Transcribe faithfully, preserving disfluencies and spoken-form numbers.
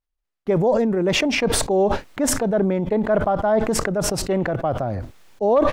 कि वो in relationships को किस कदर मेंटेन कर पाता है, किस कदर सस्टेन कर पाता है। और